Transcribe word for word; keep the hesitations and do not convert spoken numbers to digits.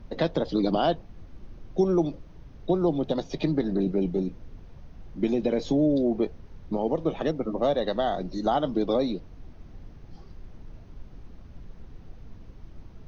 دكاتره في الجامعات كلهم كلهم متمسكين بال بال بال بال باللي درسوه ب... ما هو برضه الحاجات بتتغير يا جماعه، العالم بيتغير.